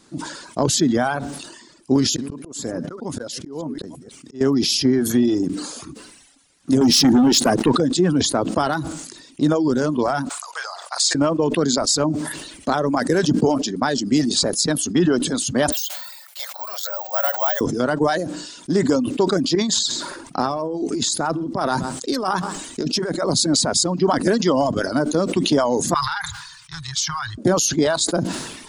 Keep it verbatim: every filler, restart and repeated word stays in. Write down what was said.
auxiliar o Instituto SEDA. Eu confesso que ontem eu estive, eu estive no estado de Tocantins, no estado do Pará, inaugurando lá, ou melhor, assinando autorização para uma grande ponte de mais de mil e setecentos, mil e oitocentos metros, que cruza o Araguaia, o Rio Araguaia, ligando Tocantins ao estado do Pará. E lá eu tive aquela sensação de uma grande obra, né? Tanto que ao falar, eu disse, olha, penso que esta